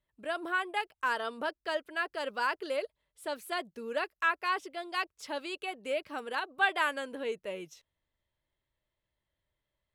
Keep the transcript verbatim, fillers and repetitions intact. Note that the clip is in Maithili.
ब्रह्माण्डक आरम्भक कल्पना करबाक लेल सबसँ दूरक आकाशगंगाक छविकेँ देखि हमरा बड्ड आनन्द होइत अछि।